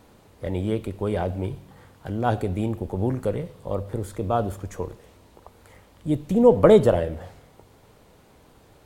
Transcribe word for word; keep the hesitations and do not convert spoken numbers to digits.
यानी ये कि कोई आदमी अल्लाह के दीन को कबूल करे और फिर उसके बाद उसको छोड़ दे। ये तीनों बड़े जराइम हैं।